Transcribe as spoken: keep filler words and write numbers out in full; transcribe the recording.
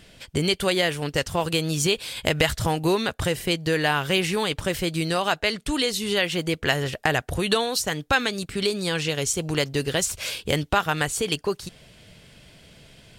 Des nettoyages vont être organisés. Bertrand Gaume, préfet de la région et préfet du Nord, appelle tous les usagers des plages à la prudence, à ne pas manipuler ni ingérer ces boulettes de graisse et à ne pas ramasser les coquilles.